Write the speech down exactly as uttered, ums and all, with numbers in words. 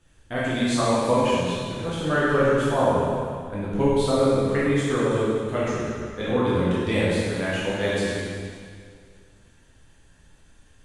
After these solemn functions, the customary pleasures followed, and the Pope summoned the prettiest girls of the country and ordered them to dance their national dances.